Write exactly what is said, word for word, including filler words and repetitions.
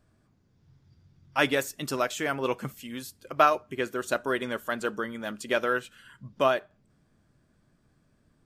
I guess intellectually I'm a little confused about, because they're separating, their friends are bringing them together. But